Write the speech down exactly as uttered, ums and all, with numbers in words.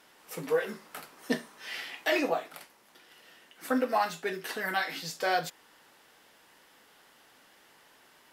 for Britain. Anyway, a friend of mine's been clearing out his dad's